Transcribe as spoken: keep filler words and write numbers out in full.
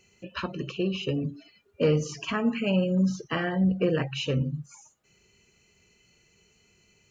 publication is Campaigns and Elections.